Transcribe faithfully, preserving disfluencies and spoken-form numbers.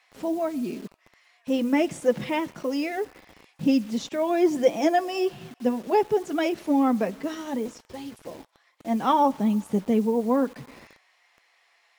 for you. He makes the path clear. He destroys the enemy. The weapons may form, but God is faithful in all things that they will work